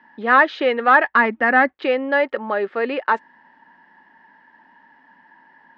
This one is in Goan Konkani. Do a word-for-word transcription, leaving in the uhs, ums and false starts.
ह्या शेनवार आयतारा चेन्नयत मैफली आस